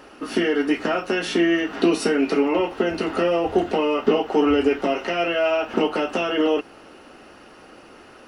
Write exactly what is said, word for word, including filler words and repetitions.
fie ridicată și dusă într-un loc pentru că ocupă locurile de parcare a locatarilor.